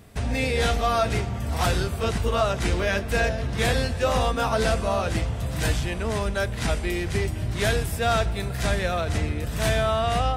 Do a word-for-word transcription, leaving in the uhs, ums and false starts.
يا غالي عالفطرة هويتك يالدوم على بالي مجنونك حبيبي يال ساكن خيالي خيال